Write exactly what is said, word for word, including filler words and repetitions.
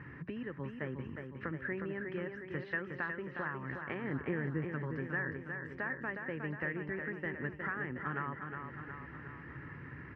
Beatables Savings. From premium gifts to show-stopping flowers and irresistible desserts. Start by saving thirty-three percent with Prime on all.